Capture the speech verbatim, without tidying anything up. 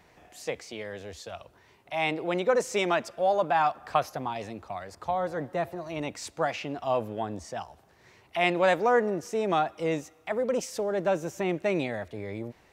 six years or so. And when you go to SEMA, it's all about customizing cars. Cars are definitely an expression of oneself. And what I've learned in SEMA is everybody sort of does the same thing year after year. You